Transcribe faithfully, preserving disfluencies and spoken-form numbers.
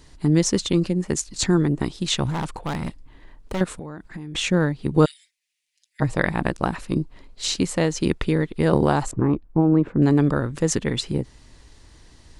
and Missus Jenkins is determined that he shall have quiet. Therefore, I am sure he will," Arthur added, laughing. "She says he appeared ill last night, only from the number of visitors he had